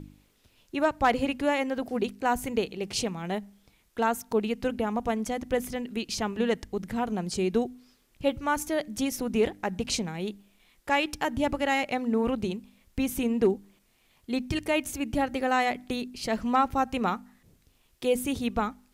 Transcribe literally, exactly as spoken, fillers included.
ഇവ പരിഹരിക്കുക എന്നതുകൂടി ക്ലാസിന്റെ ലക്ഷ്യമാണ്. ക്ലാസ് കൊടിയത്തൂർ ഗ്രാമപഞ്ചായത്ത് പ്രസിഡന്റ് വി ഷംലുലത്ത് ഉദ്ഘാടനം ചെയ്തു. ഹെഡ്മാസ്റ്റർ ജി സുധീർ അധ്യക്ഷനായി. കൈറ്റ് അധ്യാപകരായ M Nooruddeen, P Sindhu, little Kites വിദ്യാർത്ഥികളായ T Shahma Fathima, K C Hiba,